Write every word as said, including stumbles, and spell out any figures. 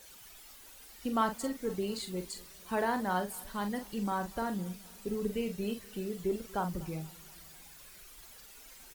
ਹਿਮਾਚਲ ਪ੍ਰਦੇਸ਼ ਵਿੱਚ ਹੜ੍ਹਾਂ ਨਾਲ ਸਥਾਨਕ ਇਮਾਰਤਾਂ ਨੂੰ ਰੁੜ੍ਹਦੇ ਦੇਖ ਕੇ ਦਿਲ ਕੰਬ ਗਿਆ।